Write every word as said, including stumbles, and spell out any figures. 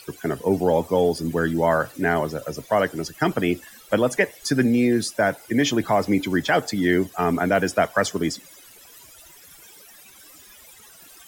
kind of overall goals and where you are now as a, as a product and as a company. But let's get to the news that initially caused me to reach out to you, um, and that is that press release.